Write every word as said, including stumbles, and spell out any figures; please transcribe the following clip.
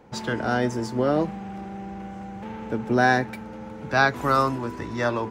Mustard eyes as well. The black background with the yellow